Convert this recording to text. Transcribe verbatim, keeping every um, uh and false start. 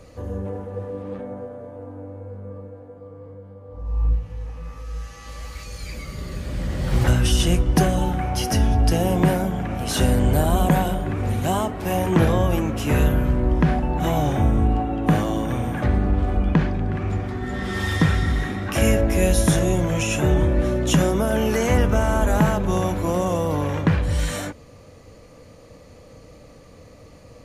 발씩 더 뒤틀대면 이제 나라 내 앞에 놓인 길 oh, oh. 깊게 숨을 쉬어 저 멀리를 바라보고